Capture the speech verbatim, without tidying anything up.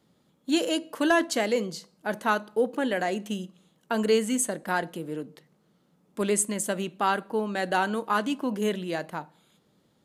ये एक खुला चैलेंज अर्थात ओपन लड़ाई थी अंग्रेजी सरकार के विरुद्ध। पुलिस ने सभी पार्कों, मैदानों आदि को घेर लिया था।